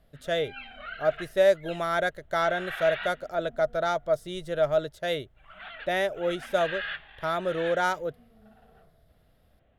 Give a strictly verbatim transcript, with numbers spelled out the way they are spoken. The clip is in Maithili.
छै, अतिशय गुमारक कारण सड़कक अलकतरा पसिझ रहल छै, तेँ ओहि सभ ठाम रोड़ा ओछाओन नहि कयल जा सकैत छै।